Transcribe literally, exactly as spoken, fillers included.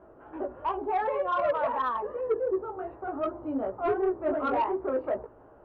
And carrying all of our bags. Thank you so much for hosting us. Oh, this has been honestly so much fun.